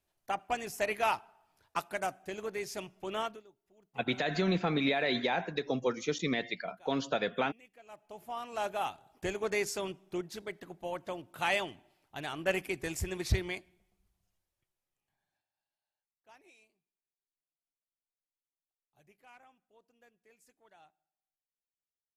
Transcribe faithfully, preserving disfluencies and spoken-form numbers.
తప్పనిసరిగా అక్కడ తెలుగుదేశం పునాదులు. Habitatge unifamiliar aïllat de composició simètrica, consta de planta. ఎన్నికల తుఫాన్ లాగా తెలుగుదేశం తుడిచిపెట్టుకుపోవటం ఖాయం అని అందరికీ తెలిసిన విషయమే. కానీ అధికారం పోతుందని తెలిసి కూడా